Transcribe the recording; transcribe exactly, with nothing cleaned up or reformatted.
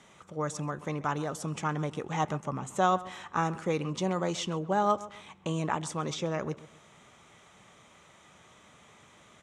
for some work for anybody else. So I'm trying to make it happen for myself. I'm creating generational wealth, and I just want to share that with